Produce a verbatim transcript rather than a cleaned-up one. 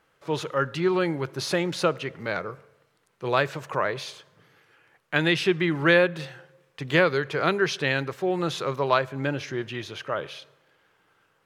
are dealing with the same subject matter, the life of Christ, and they should be read together to understand the fullness of the life and ministry of Jesus Christ.